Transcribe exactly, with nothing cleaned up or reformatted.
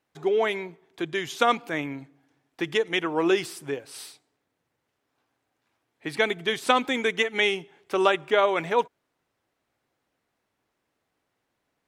is going to do something to get me to release this. He's going to do something to get me to let go, and He'll